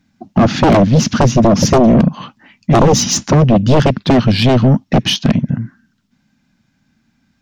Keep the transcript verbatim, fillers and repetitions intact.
en fait le vice-président senior et l'assistant du directeur gérant Epstein.